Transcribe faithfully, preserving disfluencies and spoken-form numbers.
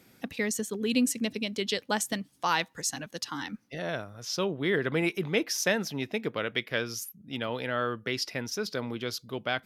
appears as the leading significant digit less than five percent of the time. Yeah, that's so weird. I mean, it, it makes sense when you think about it because, you know, in our base ten system, we just go back